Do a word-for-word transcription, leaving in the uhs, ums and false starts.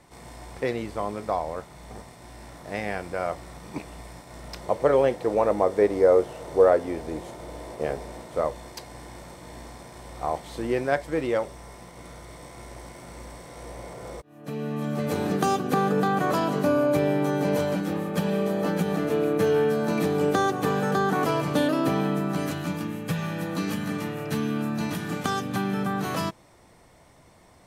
pennies on the dollar. And uh, I'll put a link to one of my videos where I use these in. So I'll see you in the next video.